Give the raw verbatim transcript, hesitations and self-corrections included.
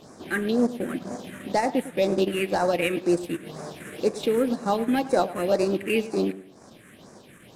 a new phone. That spending is our M P C. It shows how much of our increased in